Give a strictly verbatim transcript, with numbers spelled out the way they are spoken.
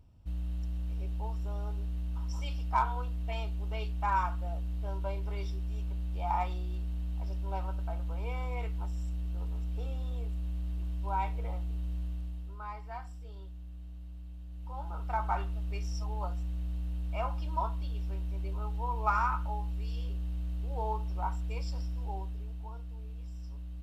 repousando. Se ficar muito tempo deitada, também prejudica, porque aí a gente não levanta para ir no banheiro, começa a sentir dor nos rins, o ar é grande. Mas assim, como eu trabalho com pessoas, é o que motiva, entendeu? Eu vou lá ouvir o outro, as queixas do outro. Enquanto isso,